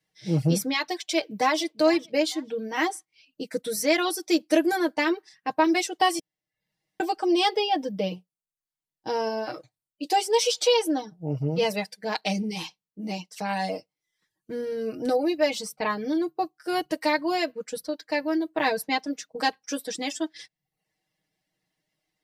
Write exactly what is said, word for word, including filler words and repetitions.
Mm-hmm. И смятах, че даже той беше до нас и като взе розата и тръгна натам, а Пам беше от тази първа към нея да я даде. А, и той изведнъж изчезна. Mm-hmm. И аз бях тогава, е, не, не, това е... М- много ми беше странно, но пък а, така го е почувствал, така го е направил. Смятам, че когато почувстваш нещо,